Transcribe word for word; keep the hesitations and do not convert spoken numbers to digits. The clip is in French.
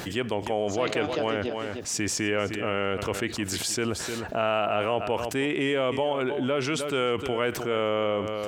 équipe. Donc, on voit à quel point c'est, c'est un, un trophée qui est difficile à, à remporter. Et euh, bon, là, juste pour être... Euh,